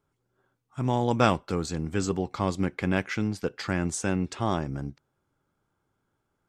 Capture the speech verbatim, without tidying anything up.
I'm all about those invisible cosmic connections that transcend time and